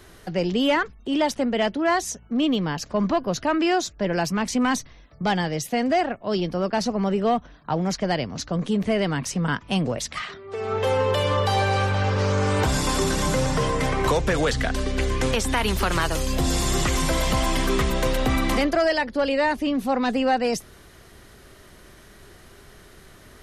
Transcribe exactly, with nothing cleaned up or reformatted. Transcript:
del día y las temperaturas mínimas con pocos cambios, pero las máximas van a descender. Hoy, en todo caso, como digo, aún nos quedaremos con quince de máxima en Huesca. COPE Huesca. Estar informado. Dentro de la actualidad informativa de